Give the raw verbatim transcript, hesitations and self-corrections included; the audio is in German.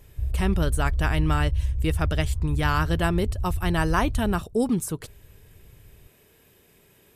Campbell sagte einmal, wir verbrächten Jahre damit, auf einer Leiter nach oben zu klettern.